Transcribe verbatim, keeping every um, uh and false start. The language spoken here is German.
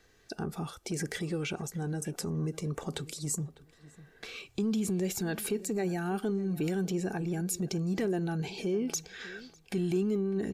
einfach diese kriegerische Auseinandersetzung mit den Portugiesen. In diesen sechzehnhundertvierziger Jahren, während diese Allianz mit den Niederländern hält, gelingen